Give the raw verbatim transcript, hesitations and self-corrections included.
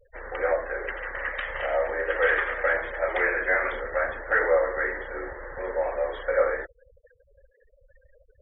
We ought to. Uh, we, the British and French, uh, we, the Germans and French, pretty well agreed to move on those failures.